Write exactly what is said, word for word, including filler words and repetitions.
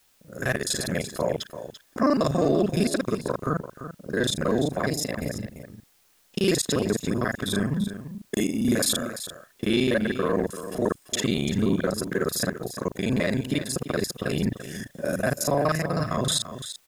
That is his mate's fault. But on the whole, he's a good worker. There's no vice in him. He is still with you, I presume? Yes, sir. He and a girl of fourteen who does a bit of simple cooking and keeps the place clean. Uh, that's all I have in the house.